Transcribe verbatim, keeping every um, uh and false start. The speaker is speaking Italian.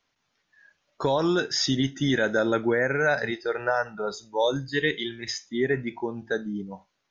Cole si ritira dalla guerra ritornando a svolgere il mestiere di contadino.